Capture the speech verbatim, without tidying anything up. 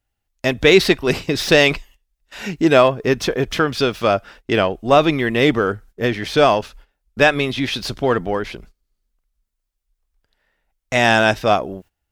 and basically is saying, you know, in, t- in terms of, uh, you know, loving your neighbor as yourself, that means you should support abortion. And I thought,